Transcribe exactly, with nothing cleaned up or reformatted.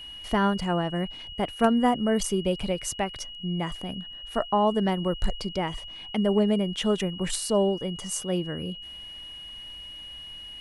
found, however, that from that mercy they could expect nothing, for all the men were put to death, and the women and children were sold into slavery.